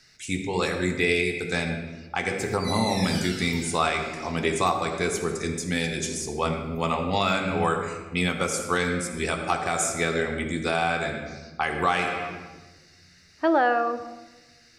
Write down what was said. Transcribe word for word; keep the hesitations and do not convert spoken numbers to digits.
people every day, but then I get to come home and do things like on my days off like this, where it's intimate, it's just a one one-on-one, or me and my best friends, we have podcasts together and we do that, and I write. Hello.